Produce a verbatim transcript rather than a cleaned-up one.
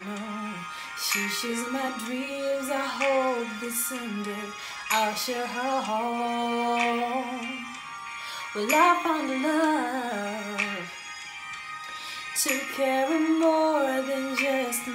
No, she shares my dreams. I hope this someday I'll share her home. Well, I found a love to care more than just